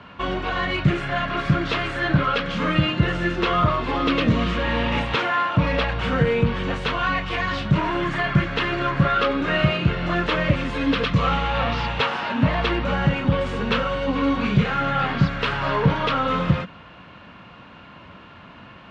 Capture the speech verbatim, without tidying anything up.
Nobody can stop us from chasing our dream. This is more for music. It's cloud with that cream. That's why cash rules everything around me. We're raising the bar, and everybody wants to know who we are. Oh, oh.